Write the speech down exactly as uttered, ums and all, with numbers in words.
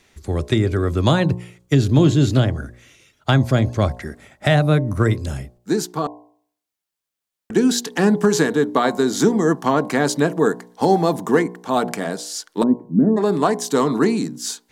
For Theater of the Mind is Moses Znaimer. I'm Frank Proctor. Have a great night. This podcast produced and presented by the Zoomer Podcast Network, home of great podcasts like Marilyn Lightstone Reads.